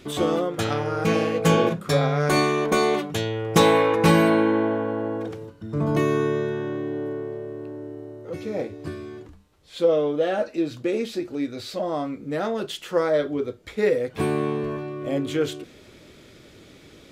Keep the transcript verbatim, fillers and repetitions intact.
some I could cry. Okay, so that is basically the song. Now let's try it with a pick and just